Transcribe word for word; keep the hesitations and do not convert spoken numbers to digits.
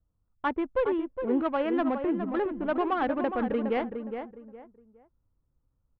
அது எப்படி உங்க வயல்ல மட்டும் இவ்வளவு சுலபமா அறுவடை பண்றீங்க?